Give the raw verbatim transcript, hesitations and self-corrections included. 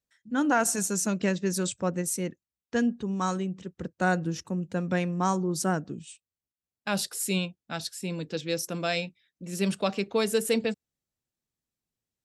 Não dá a sensação que às vezes eles podem ser tanto mal interpretados como também mal usados? Acho que sim, acho que sim. Muitas vezes também dizemos qualquer coisa sem pensar